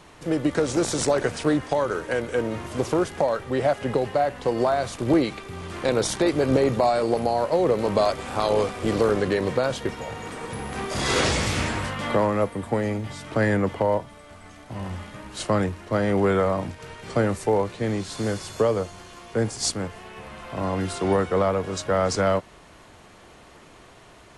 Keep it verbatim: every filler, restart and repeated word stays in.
Me because this is like a three-parter, and, and the first part, we have to go back to last week and a statement made by Lamar Odom about how he learned the game of basketball. Growing up in Queens, playing in the park, um, it's funny, playing with, um, playing for Kenny Smith's brother, Vincent Smith. Um, used to work a lot of us guys out.